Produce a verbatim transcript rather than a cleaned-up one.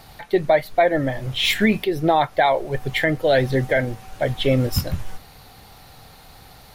Acted by Spider-Man, Shriek is knocked out with a tranquilizer gun by Jameson.